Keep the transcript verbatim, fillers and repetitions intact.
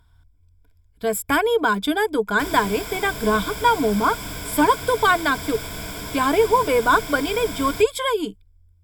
રસ્તાની બાજુના દુકાનદારે તેના ગ્રાહકના મોંમાં સળગતું પાન નાખ્યું ત્યારે હું બેબાક બનીને જોતી જ રહી.